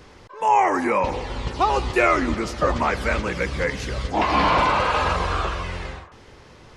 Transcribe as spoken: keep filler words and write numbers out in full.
Mario! How dare you disturb my family vacation?